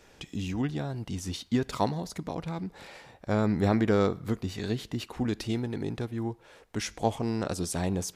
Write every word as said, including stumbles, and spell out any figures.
Julian, die sich ihr Traumhaus gebaut haben. Ähm, wir haben wieder wirklich richtig coole Themen im Interview besprochen, also seien es